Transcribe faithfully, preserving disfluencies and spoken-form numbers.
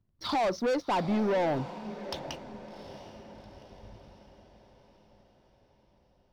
horse wey sabi run.